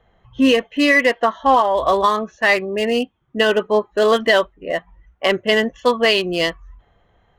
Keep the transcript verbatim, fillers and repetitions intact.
He appeared at the Hall alongside many notable Philadelphia and Pennsylvania